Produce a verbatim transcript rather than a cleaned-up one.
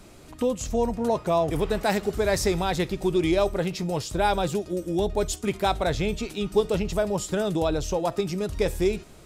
Todos foram pro local. Eu vou tentar recuperar essa imagem aqui com o Duriel pra gente mostrar, mas o, o, o Juan pode explicar pra gente enquanto a gente vai mostrando, olha só, o atendimento que é feito.